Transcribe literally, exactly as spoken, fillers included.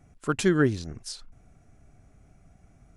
for two reasons.